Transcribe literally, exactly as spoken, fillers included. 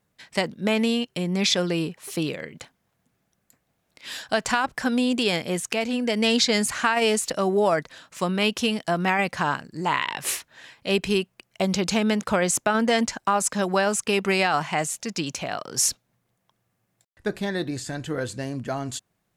that many initially feared. A top comedian is getting the nation's highest award for making America laugh. A P entertainment correspondent Oscar Wells Gabriel has the details. The Kennedy Center has named Jon